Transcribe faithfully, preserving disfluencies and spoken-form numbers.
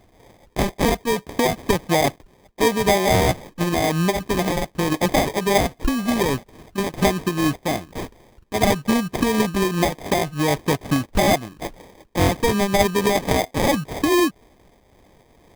And if we check this left over the last, you know, month and a half period, in fact, over the last two years when it comes to these things. And I do truly believe Microsoft will fix these problems. And I think they may be able to